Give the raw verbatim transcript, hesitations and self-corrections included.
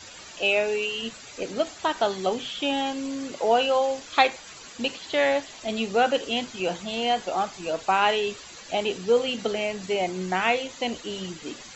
airy. It looks like a lotion, oil type mixture, and you rub it into your hands or onto your body, and it really blends in nice and easy.